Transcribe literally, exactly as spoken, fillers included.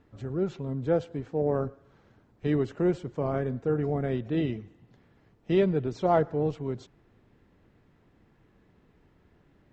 Jerusalem just before he was crucified in thirty-one A D. He and the disciples would